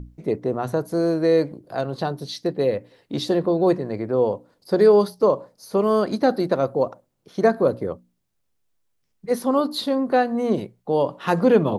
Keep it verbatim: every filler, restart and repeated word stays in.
てて、摩擦であのちゃんとしてて、一緒にこう動いてんだけど、それを押すと、その板と板がこう開くわけよ。で、その瞬間に、こう、歯車を